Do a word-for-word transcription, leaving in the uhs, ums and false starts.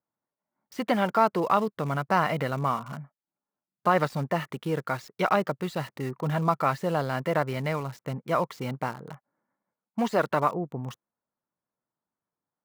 Sitten hän kaatuu avuttomana pää edellä maahan. Taivas on tähtikirkas ja aika pysähtyy, kun hän makaa selällään terävien neulasten ja oksien päällä. Musertava uupumus